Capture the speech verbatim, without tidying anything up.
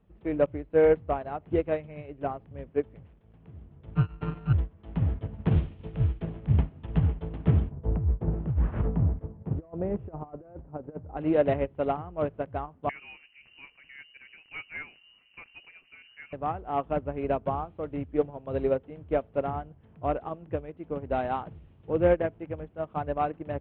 Field officer तैनात किए गए हैं। इजलास में ब्रीफिंग। यौम शहादत हजरत अली अलैहिस्सलाम और इत्तकाफ आगा जहीर अब्बास और D P O Mohammad Ali Wasim के अफसरान और अमन कमेटी को हिदायत। उधर डिप्टी कमिश्नर खानेवाल की